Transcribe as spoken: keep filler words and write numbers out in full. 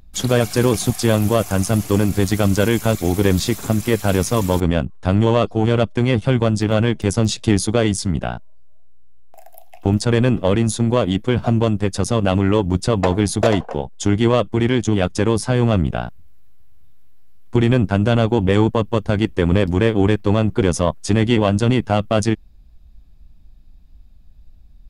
추가 약재로 쑥지향과 단삼 또는 돼지감자를 각 오 그램씩 함께 달여서 먹으면 당뇨와 고혈압 등의 혈관 질환을 개선시킬 수가 있습니다. 봄철에는 어린 순과 잎을 한번 데쳐서 나물로 무쳐 먹을 수가 있고 줄기와 뿌리를 주 약재로 사용합니다. 뿌리는 단단하고 매우 뻣뻣하기 때문에 물에 오랫동안 끓여서 진액이 완전히 다 빠질